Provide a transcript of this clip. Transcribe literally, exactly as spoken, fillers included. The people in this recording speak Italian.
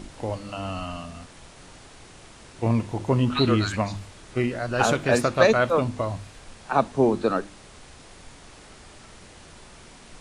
con, uh, con, con il turismo. Qui adesso al, che è stato aperto un po'. Appunto, no.